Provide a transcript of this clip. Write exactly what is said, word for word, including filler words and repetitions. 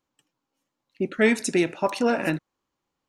He proved to be a popular and